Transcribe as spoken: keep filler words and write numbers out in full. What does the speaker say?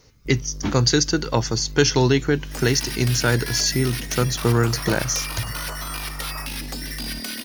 It consisted of a special liquid placed inside a sealed transparent glass.